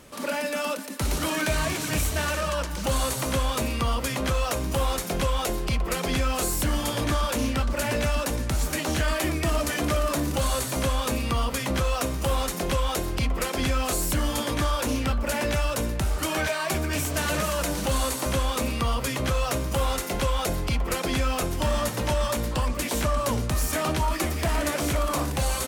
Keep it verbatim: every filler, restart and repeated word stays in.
Пролет, гуляй весь народ. Вот-вот Новый год, вот-вот и пробьет. Всю ночь напролет встречаем Новый год. Вот-вот Новый год, вот-вот и пробьет. Всю ночь напролет гуляет весь народ. Вот-вот Новый год, вот-вот и пробьет. Вот-вот он пришел, все будет хорошо.